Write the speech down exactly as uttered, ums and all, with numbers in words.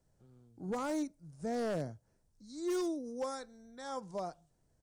Mm. Right there. You were never